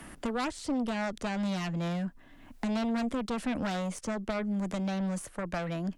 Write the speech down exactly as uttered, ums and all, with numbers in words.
The Washington galloped down the avenue, and then went their different ways, still burdened with a nameless foreboding.